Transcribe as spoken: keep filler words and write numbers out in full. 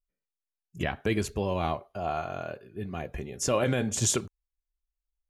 Yeah, biggest blowout uh, in my opinion. So, and then just